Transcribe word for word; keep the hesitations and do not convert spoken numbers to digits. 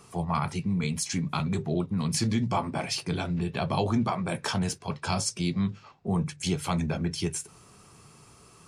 formatigen Mainstream-Angeboten und sind in Bamberg gelandet. Aber auch in Bamberg kann es Podcasts geben und wir fangen damit jetzt an.